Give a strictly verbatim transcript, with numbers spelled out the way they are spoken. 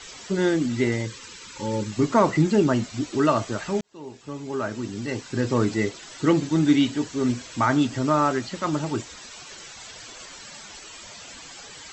저는 이제 어, 물가가 굉장히 많이 올라갔어요. 한국도 그런 걸로 알고 있는데, 그래서 이제 그런 부분들이 조금 많이 변화를 체감을 하고 있어요.